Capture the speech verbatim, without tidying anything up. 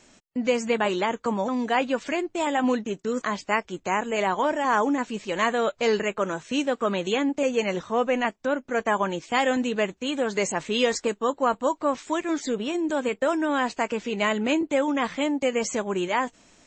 Desde bailar como un gallo frente a la multitud, hasta quitarle la gorra a un aficionado, el reconocido comediante y el joven actor protagonizaron divertidos desafíos que poco a poco fueron subiendo de tono hasta que finalmente un agente de seguridad